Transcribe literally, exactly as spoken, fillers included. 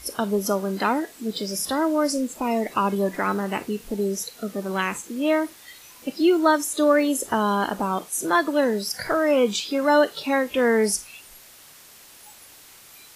of the Zolan Dart, which is a Star Wars-inspired audio drama that we produced over the last year. If you love stories uh, about smugglers, courage, heroic characters,